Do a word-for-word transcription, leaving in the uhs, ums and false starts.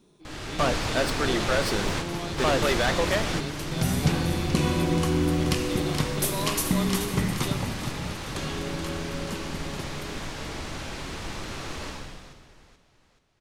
But that's pretty impressive. Did but, it play back okay?